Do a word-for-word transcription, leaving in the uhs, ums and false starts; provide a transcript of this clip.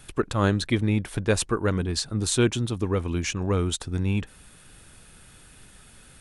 Desperate times give need for desperate remedies, and the surgeons of the revolution rose to the need.